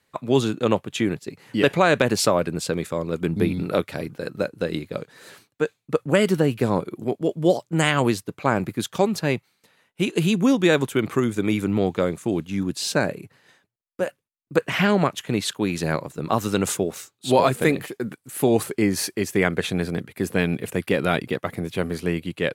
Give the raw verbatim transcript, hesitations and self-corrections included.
was an opportunity. Yeah. They play a better side in the semi-final. They've been beaten. Mm. Okay, th- th- there you go. But but where do they go? What, what what now is the plan? Because Conte, he he will be able to improve them even more going forward, you would say. But but how much can he squeeze out of them other than a fourth spot Well, I finish? think fourth is is the ambition, isn't it? Because then if they get that, you get back in the Champions League, you get